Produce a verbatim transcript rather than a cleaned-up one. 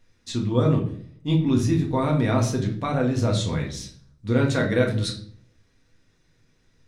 do ano, inclusive com a ameaça de paralisações. Durante a greve dos